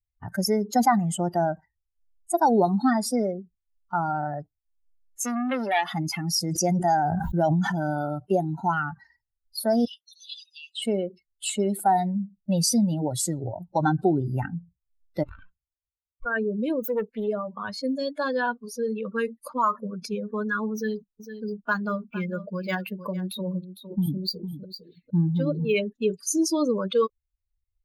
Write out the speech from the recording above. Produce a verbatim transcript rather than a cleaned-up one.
啊。可是就像你说的，这个文化是呃经历了很长时间的融合变化，所以去区分你是你，我是我，我们不一样，对吧？啊，也没有这个必要吧。现在大家不是也会跨国结婚啊，或者就是搬到别的国家去工作，或者做出什么什么什么，就也也不是说什么就